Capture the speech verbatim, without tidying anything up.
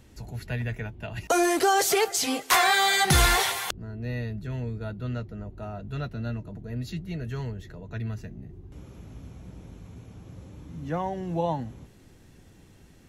そこ二人だけだったわ。まあね、ジョンウがどなたなのか、どなたなのか僕 エヌシーティー のジョンウしかわかりませんね。ジョンウォン。